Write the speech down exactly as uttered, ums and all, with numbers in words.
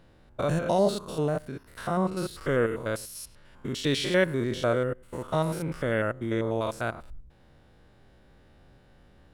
but had also collected countless prayer requests, which they shared with each other for constant prayer via WhatsApp.